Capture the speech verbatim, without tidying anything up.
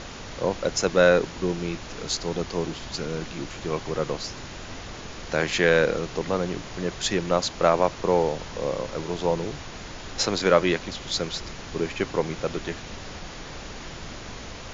Jo? V E C B budu mít z tohoto růstu určitě velkou radost. Takže tohle není úplně příjemná zpráva pro uh, eurozónu. Jsem zvědavý, jakým způsobem se to bude ještě promítat do těch